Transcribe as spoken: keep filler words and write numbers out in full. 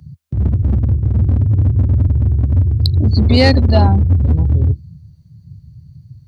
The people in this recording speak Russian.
Сбер, да.